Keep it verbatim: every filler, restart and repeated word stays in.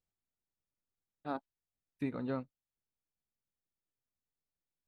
Ah, sí, con John.